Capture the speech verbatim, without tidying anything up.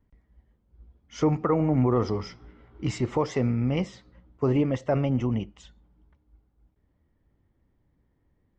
Som prou nombrosos, i si fóssem més podríem estar menys units.